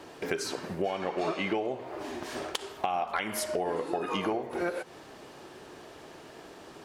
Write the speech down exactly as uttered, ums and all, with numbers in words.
If it's one or eagle, uh, eins or, or eagle.